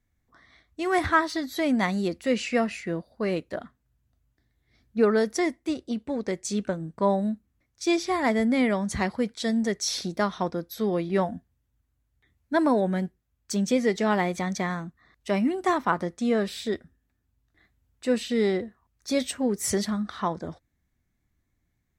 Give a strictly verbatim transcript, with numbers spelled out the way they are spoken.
因为它是最难也最需要学会的。有了这第一步的基本功，接下来的内容才会真的起到好的作用。那么我们紧接着就要来讲讲转运大法的第二式，就是接触磁场好的。